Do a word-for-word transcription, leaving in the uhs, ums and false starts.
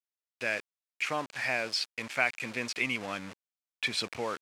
that Trump has, in fact, convinced anyone to support